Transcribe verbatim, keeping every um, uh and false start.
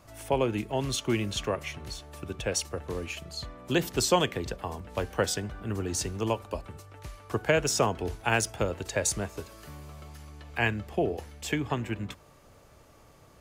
Follow the on-screen instructions for the test preparations. Lift the sonicator arm by pressing and releasing the lock button. Prepare the sample as per the test method. And pour two hundred